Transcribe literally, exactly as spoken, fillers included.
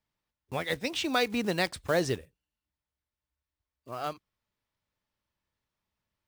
I'm like, I think she might be the next president. Um,